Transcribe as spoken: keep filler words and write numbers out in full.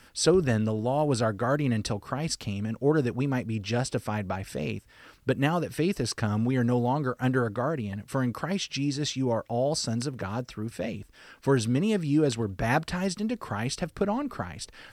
So then the law was our guardian until Christ came, in order that we might be justified by faith. But now that faith has come, we are no longer under a guardian. For in Christ Jesus you are all sons of God through faith. For as many of you as were baptized into Christ have put on Christ.